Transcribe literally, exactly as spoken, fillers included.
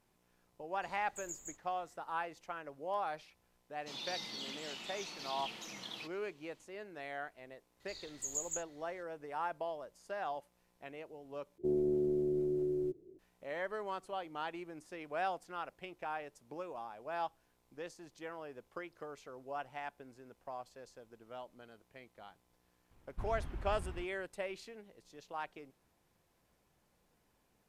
Well, what happens because the eye is trying to wash that infection and irritation off, fluid gets in there and it thickens a little bit layer of the eyeball itself, and it will look. Every once in a while you might even see, well, it's not a pink eye, it's a blue eye. Well, this is generally the precursor of what happens in the process of the development of the pink eye. Of course, because of the irritation, it's just like in